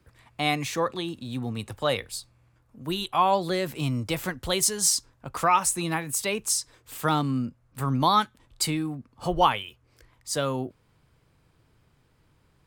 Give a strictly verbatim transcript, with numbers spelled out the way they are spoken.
and shortly you will meet the players. We all live in different places across the United States, from Vermont to Hawaii. So